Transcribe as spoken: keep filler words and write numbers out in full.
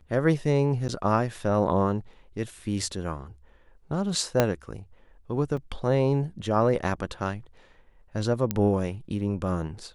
Everything his eye fell on, it feasted on, not aesthetically, but with a plain, jolly appetite, as of a boy eating buns.